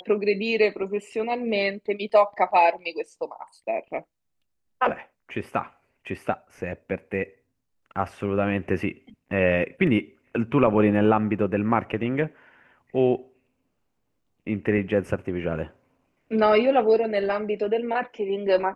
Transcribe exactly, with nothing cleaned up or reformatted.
progredire professionalmente, mi tocca farmi questo master. Vabbè, ci sta, ci sta, se è per te, assolutamente sì. Eh, quindi tu lavori nell'ambito del marketing o intelligenza artificiale? No, io lavoro nell'ambito del marketing, ma